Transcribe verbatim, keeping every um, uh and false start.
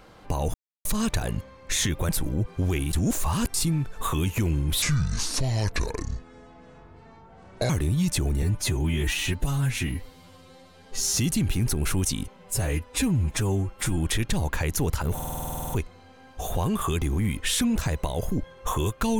保护发展事关族伟族发兴和永续发展。二零一九年九月十八日，习近平总书记在郑州主持召开座谈会，黄河流域生态保护和高